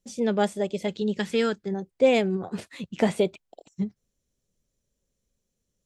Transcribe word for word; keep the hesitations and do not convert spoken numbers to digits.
私のバスだけ先に行かせようってなって、もう行かせて。